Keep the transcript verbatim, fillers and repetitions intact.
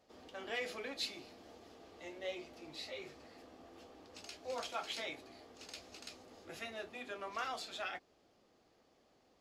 een revolutie in negentien zeventig. Oorslag zeventig. We vinden het nu de normaalste zaak.